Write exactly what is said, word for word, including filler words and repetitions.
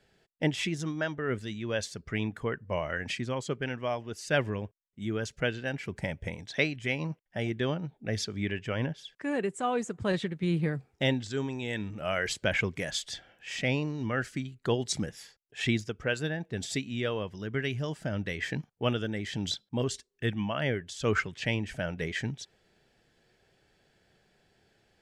And she's a member of the U S Supreme Court Bar, and she's also been involved with several U S presidential campaigns. Hey, Jane, how you doing? Nice of you to join us. Good. It's always a pleasure to be here. And zooming in, our special guest, Shane Murphy Goldsmith. She's the president and C E O of Liberty Hill Foundation, one of the nation's most admired social change foundations.